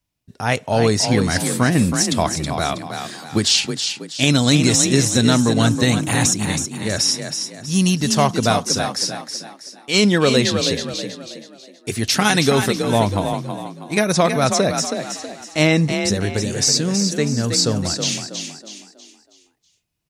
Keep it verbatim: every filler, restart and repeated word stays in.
I always I hear always my hear friends, friends talking, talking about, about which, which, which analingus is the number, is the number one thing, one thing ass eating. Ass eating. Yes. Yes, yes. You need to, you talk, need to about talk sex about sex in your relationship. In your relationship. If you're trying to go for the long haul, you got to talk about sex. sex. And, and everybody assumes they know so much.